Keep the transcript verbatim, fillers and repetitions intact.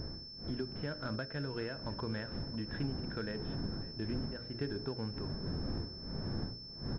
Il obtient un baccalauréat en commerce du Trinity College de l'Université de Toronto.